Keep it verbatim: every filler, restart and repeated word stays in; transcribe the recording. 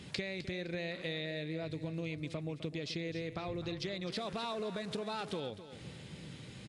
Keiper è arrivato con noi e mi fa molto piacere. Paolo Del Genio, ciao Paolo, ben trovato.